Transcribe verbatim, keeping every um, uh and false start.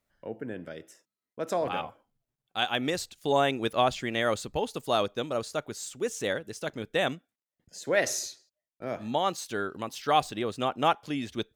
Open invites. Let's all wow. go. I, I missed flying with Austrian Air. I was supposed to fly with them, but I was stuck with Swiss Air. They stuck me with them. Swiss. Ugh. Monster, monstrosity. I was not, not pleased with